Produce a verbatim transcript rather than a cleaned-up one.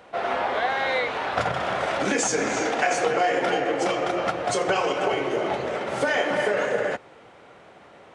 Listen as the band opens up to Malagueña Fanfare.